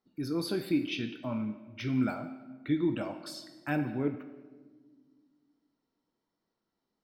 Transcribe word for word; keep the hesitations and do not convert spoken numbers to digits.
is also featured on Joomla, Google Docs, and WordPress.